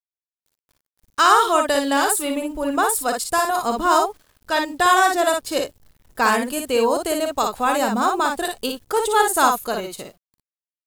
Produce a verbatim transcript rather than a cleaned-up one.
આ હોટલના સ્વિમિંગ પૂલમાં સ્વચ્છતાનો અભાવ કંટાળાજનક છે, કારણ કે તેઓ તેને પખવાડિયામાં માત્ર એક જ વાર સાફ કરે છે.